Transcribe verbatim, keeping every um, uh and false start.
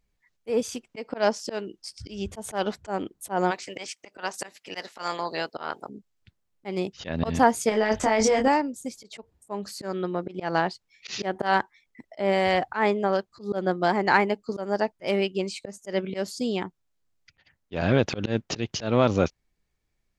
Değişik dekorasyon, iyi tasarruftan sağlamak için değişik dekorasyon fikirleri falan oluyordu o adam. Hani o Yani tarz şeyler tercih eder misin? İşte çok fonksiyonlu mobilyalar ya da e, aynalı kullanımı. Hani ayna kullanarak da evi geniş gösterebiliyorsun ya. ya evet öyle trikler var zaten.